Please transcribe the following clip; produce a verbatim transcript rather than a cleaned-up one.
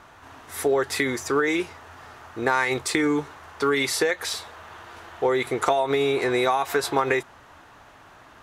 four two three, nine two three six, or you can call me in the office Monday